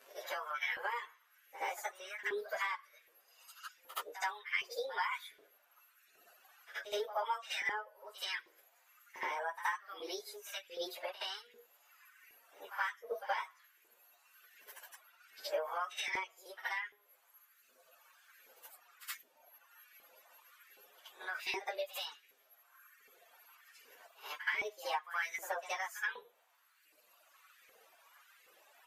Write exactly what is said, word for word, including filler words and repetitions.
Então, vou gravar. Essa trilha tá muito rápida. Então, aqui embaixo, tem como alterar o tempo. Ela tá atualmente em cento e vinte B P M em quatro por quatro. Eu vou alterar aqui para noventa B P M. Repare que após essa alteração,